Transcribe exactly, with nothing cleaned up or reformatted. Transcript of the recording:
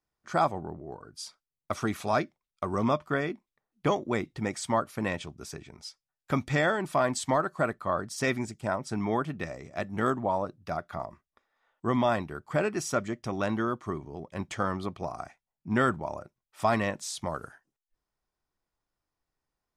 Travel rewards. A free flight? A room upgrade? Don't wait to make smart financial decisions. Compare and find smarter credit cards, savings accounts, and more today at nerd wallet dot com. Reminder, credit is subject to lender approval and terms apply. NerdWallet. Finance smarter.